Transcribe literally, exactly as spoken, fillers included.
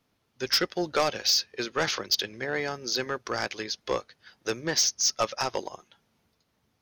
The triple goddess is referenced in Marion Zimmer Bradley's book The Mists of Avalon.